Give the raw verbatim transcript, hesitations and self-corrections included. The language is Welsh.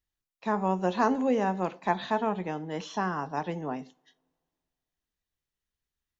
Cafodd y rhan fwyaf o'r carcharorion eu lladd ar unwaith.